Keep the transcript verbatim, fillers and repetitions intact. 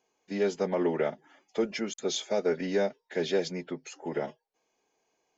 Dies de malura, tot just es fa de dia que ja és nit obscura.